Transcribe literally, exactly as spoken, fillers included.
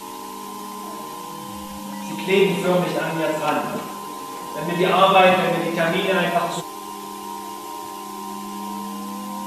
Sie kleben förmlich an mir dran. Wenn mir die Arbeit, wenn mir die Termine einfach zu